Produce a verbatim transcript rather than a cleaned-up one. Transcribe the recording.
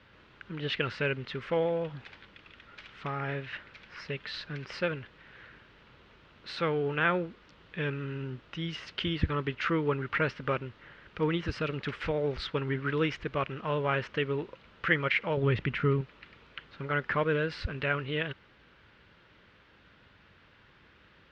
I'm just going to set them to four, five, six, and seven. So now um, these keys are going to be true when we press the button, but we need to set them to false when we release the button, otherwise they will pretty much always be true. So I'm going to copy this and down here